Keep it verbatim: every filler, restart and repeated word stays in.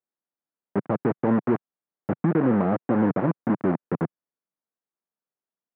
Es hat ja schon durch verschiedene Maßnahmen ganz viel Geld zurück.